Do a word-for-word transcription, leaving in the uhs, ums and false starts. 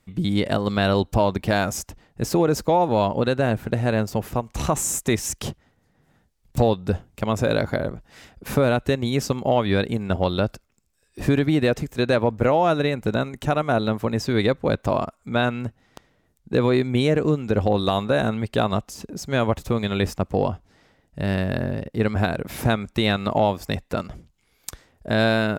B L Metal Podcast. Det är så det ska vara, och det är därför det här är en så fantastisk podd, kan man säga det själv. För att det är ni som avgör innehållet. Huruvida jag tyckte det där var bra eller inte, den karamellen får ni suga på ett tag. Men det var ju mer underhållande än mycket annat som jag har varit tvungen att lyssna på eh, i de här femtioen avsnitten. Eh,